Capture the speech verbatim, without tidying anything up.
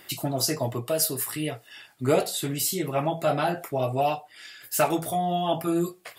Petit condensé qu'on ne peut pas s'offrir Goth, celui-ci est vraiment pas mal pour avoir... Ça reprend un peu